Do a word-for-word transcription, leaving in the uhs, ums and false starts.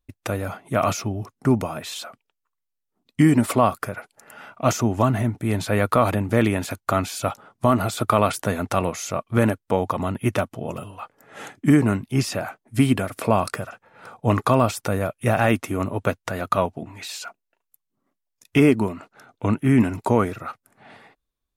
ja asuu Dubaissa. Yyn Flaker asuu vanhempiensa ja kahden veljensä kanssa vanhassa kalastajan talossa Venepoukaman itäpuolella. Yynön isä Vidar Flaker on kalastaja ja äiti on opettaja kaupungissa. Egon on Yynön koira